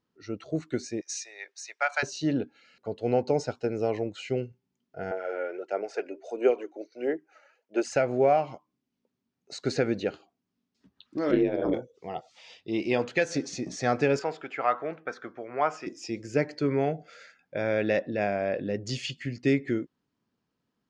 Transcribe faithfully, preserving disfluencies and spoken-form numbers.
je trouve que c'est, c'est, c'est pas facile quand on entend certaines injonctions, euh, notamment celle de produire du contenu, de savoir ce que ça veut dire. Ouais, et, euh, voilà. Et, et en tout cas, c'est, c'est, c'est intéressant ce que tu racontes parce que pour moi, c'est, c'est exactement euh, la, la, la difficulté que,